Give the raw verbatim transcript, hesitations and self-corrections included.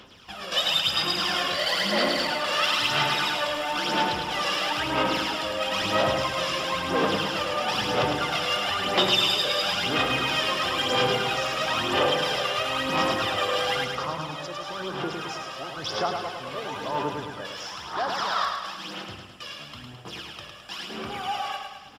All the